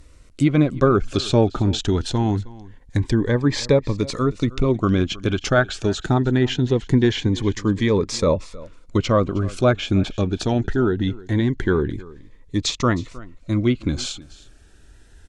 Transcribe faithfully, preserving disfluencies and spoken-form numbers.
Even at birth, the soul comes to its own, and through every step of its earthly pilgrimage, it attracts those combinations of conditions which reveal itself, which are the reflections of its own purity and impurity, its strength and weakness.